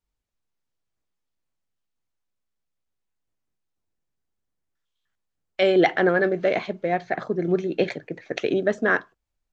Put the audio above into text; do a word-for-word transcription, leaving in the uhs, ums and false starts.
آه لا، انا وانا متضايقه احب عارفه اخد المود للاخر كده، فتلاقيني بسمع